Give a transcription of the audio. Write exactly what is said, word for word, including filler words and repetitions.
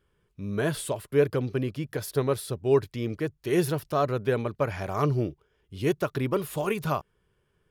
میں soft where company کی customer support team کے تیز رفتار رد عمل پر حیران ہوں۔ یہ تقریباً فوری تھا!